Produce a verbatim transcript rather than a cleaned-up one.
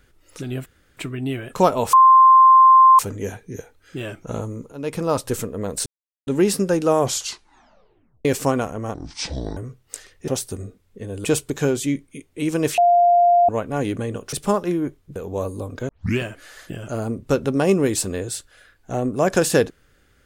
Then you have to renew it. Quite often, yeah, yeah. Yeah. Um, and they can last different amounts. The reason they last a finite amount of time is trust them in a just because you, you even if you right now you may not. It's partly a little while longer. Yeah, yeah. Um, but the main reason is, um, like I said,